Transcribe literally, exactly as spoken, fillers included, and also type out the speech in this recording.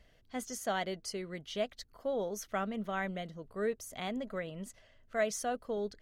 has decided to reject calls from environmental groups and the Greens for a so-called